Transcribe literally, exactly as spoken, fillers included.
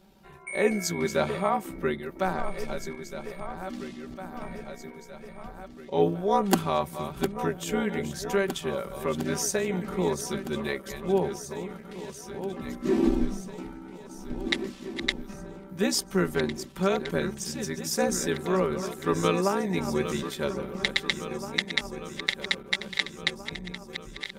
ends with a half-bringer bat, as it was a half-bringer bat, as it was a half-bringer, or one half of the protruding stretcher from the same course of the next wall. This prevents perpends' excessive rows from aligning with each other.